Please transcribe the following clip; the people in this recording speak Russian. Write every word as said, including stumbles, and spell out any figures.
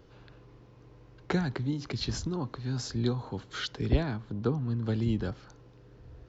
как витька чеснок вез леху в штыря в дом инвалидов